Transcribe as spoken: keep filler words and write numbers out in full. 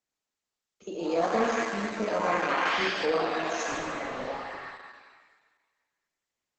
Die Erde spielte aber nach wie vor eine Spielrolle.